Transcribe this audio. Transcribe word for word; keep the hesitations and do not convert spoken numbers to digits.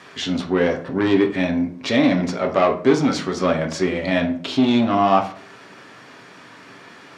with Reed and James about business resiliency and keying off